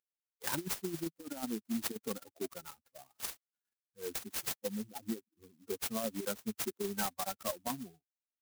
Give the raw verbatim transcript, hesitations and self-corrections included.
Já myslím, že to ráno tím, že to neokouká na tvář. Si vzpomín, a mě docela výrazně připomíná Baracka Obamu.